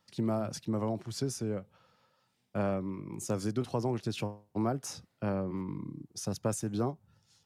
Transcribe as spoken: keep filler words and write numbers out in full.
Ce qui m'a, ce qui m'a vraiment poussé, c'est... Euh, ça faisait deux trois ans que j'étais sur Malte. Euh, ça se passait bien.